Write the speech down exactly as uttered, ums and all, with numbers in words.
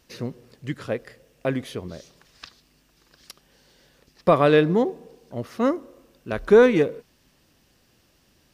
du Crec à Luc-sur-Mer. Parallèlement, enfin, l'accueil